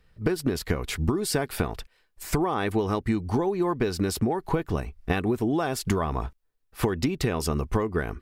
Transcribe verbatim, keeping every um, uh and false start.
Business coach Bruce Eckfeldt. Thrive will help you grow your business more quickly and with less drama. For details on the program,